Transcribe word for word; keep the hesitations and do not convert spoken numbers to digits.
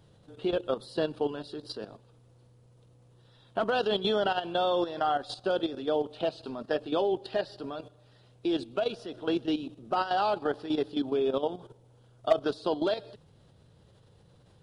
the pit of sinfulness itself. Now, brethren, you and I know in our study of the Old Testament that the Old Testament is basically the biography, if you will, of the select